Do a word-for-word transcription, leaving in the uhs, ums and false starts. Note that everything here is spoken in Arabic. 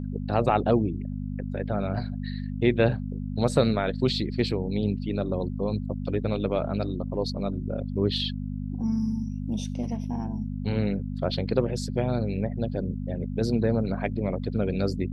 كنت هزعل قوي يعني. كانت ساعتها انا ايه ده؟ ومثلا ما عرفوش يقفشوا مين فينا اللي غلطان، فاضطريت انا اللي بقى انا اللي خلاص انا اللي في الوش. مم. مشكلة فعلا. امم فعشان كده بحس فعلا ان احنا كان يعني لازم دايما نحجم علاقتنا بالناس دي.